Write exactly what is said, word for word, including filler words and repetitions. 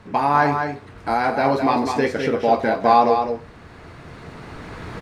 Bye. Uh, that was my mistake. I should have bought that bottle.